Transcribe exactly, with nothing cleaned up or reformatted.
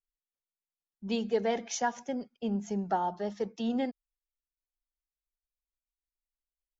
Die Gewerkschaften in Simbabwe verdienen